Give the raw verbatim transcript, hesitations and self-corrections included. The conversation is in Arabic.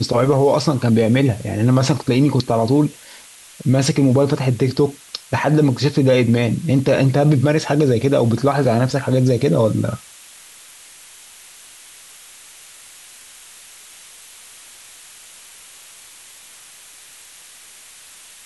مستوعبها هو اصلا كان بيعملها. يعني انا مثلا كنت تلاقيني كنت على طول ماسك الموبايل فاتح التيك توك لحد ما اكتشفت ده ادمان. انت انت بتمارس حاجه زي كده او بتلاحظ على نفسك حاجات زي كده ولا؟